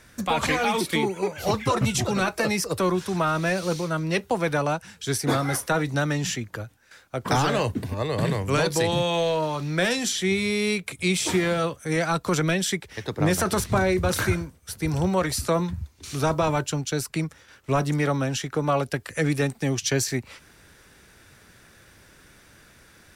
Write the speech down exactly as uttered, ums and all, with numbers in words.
pochváliť tú odborníčku na tenis, ktorú tu máme, lebo nám nepovedala, že si máme staviť na Menšíka. Akože, áno, áno, áno. Lebo Menšík išiel, je akože Menšík, mne sa to spája iba s tým, s tým humoristom, zabávačom českým, Vladimírom Menšíkom, ale tak evidentne už Česi